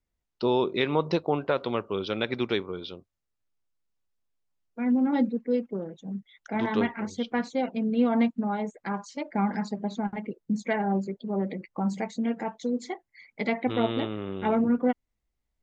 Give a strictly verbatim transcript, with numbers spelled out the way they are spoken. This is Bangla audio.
তো এর মধ্যে কোনটা তোমার প্রয়োজন, নাকি দুটোই প্রয়োজন? আমার মনে হয় দুটোই প্রয়োজন। কারণ দুটোই আমার প্রয়োজন। আশেপাশে এমনি অনেক নয়েজ আছে, কারণ আশেপাশে অনেক ইনস্ট্রা- যে কি বলে এটাকে কনস্ট্রাকশনের কাজ চলছে। এটা একটা প্রবলেম। হুম। আবার মনে করো